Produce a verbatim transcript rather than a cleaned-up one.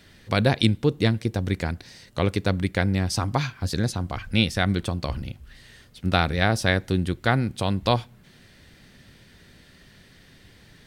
pada input yang kita berikan. Kalau kita berikannya sampah, hasilnya sampah. Nih, saya ambil contoh nih. Sebentar ya, saya tunjukkan contoh